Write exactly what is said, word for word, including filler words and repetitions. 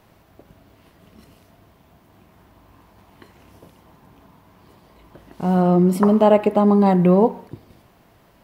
Um, sementara kita mengaduk,